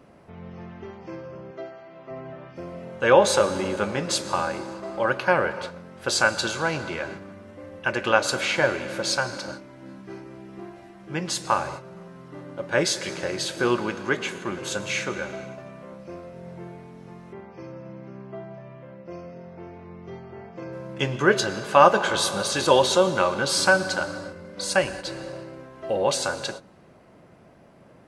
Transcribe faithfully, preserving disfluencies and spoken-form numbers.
They also leave a mince pie or a carrot for Santa's reindeer and a glass of sherry for Santa. Mince pie, a pastry case filled with rich fruits and sugar. In Britain, Father Christmas is also known as Santa, Saint, or Santa